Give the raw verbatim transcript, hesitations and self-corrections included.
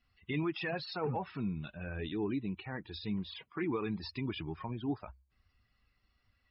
in which, as so often, uh, your leading character seems pretty well indistinguishable from his author.